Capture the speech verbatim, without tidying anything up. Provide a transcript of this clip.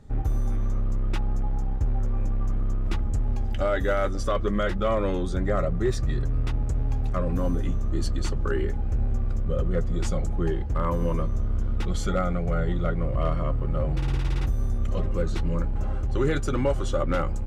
Alright guys, I stopped at McDonald's and got a biscuit. I don't normally eat biscuits or bread, but we have to get something quick. I don't want to go sit down nowhere and eat like no IHOP or no other place this morning. So we headed to the muffin shop now.